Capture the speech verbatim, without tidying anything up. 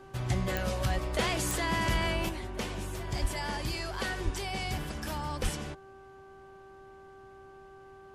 I know what they say. They tell you I'm difficult.